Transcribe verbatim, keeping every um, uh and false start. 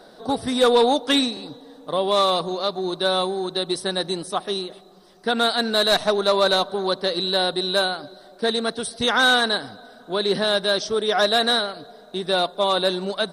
كفي ووقي، رواه أبو داود بسند صحيح. كما أن لا حول ولا قوة إلا بالله كلمة استعانة، ولهذا شرع لنا إذا قال المؤذن